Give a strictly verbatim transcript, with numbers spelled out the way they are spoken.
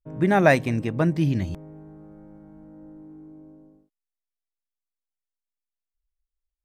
बिना लाइक इनके बनती ही नहीं।